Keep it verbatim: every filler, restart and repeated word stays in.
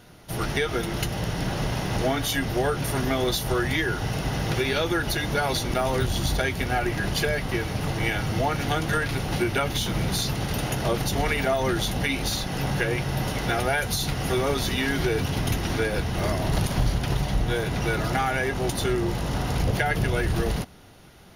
forgiven once you've worked for Millis for a year. The other two thousand dollars is taken out of your check in, in one hundred deductions of twenty dollars a piece, okay? Now that's for those of you that that, uh, that, that are not able to calculate real